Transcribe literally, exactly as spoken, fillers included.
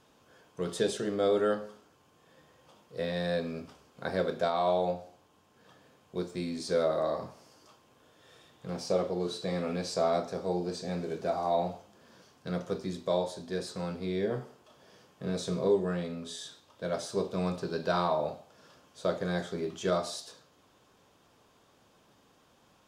rotisserie motor, and I have a dowel with these, uh, and I set up a little stand on this side to hold this end of the dowel, and I put these balsa discs on here, and then some O-rings that I slipped onto the dowel so I can actually adjust